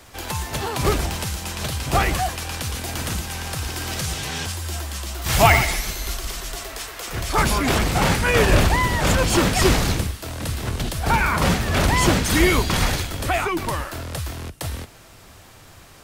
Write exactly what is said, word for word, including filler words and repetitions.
Fight! Fight! Crush you! Beat it! Shoot! Shoot! Ha! Shoot you! Super!